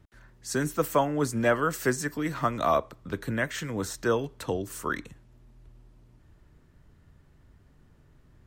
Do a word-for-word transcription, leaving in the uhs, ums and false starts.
Since the phone was never physically hung up, the connection was still toll-free.